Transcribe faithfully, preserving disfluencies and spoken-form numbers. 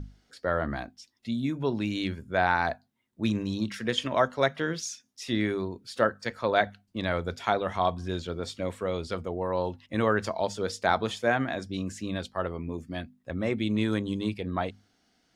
experiments. Do you believe that we need traditional art collectors to start to collect, you know, the Tyler Hobbses or the Snowfros of the world in order to also establish them as being seen as part of a movement that may be new and unique and might